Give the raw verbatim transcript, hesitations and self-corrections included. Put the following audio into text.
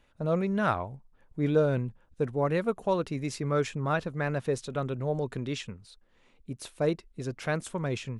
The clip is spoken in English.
and only now we learn that whatever quality this emotion might have manifested under normal conditions, its fate is a transformation